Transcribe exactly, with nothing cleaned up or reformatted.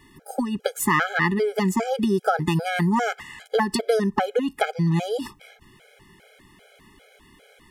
คุยปรึกษาหารือกันซะให้ดีก่อนแต่งงานว่าเราจะเดินไปด้วยกันไหม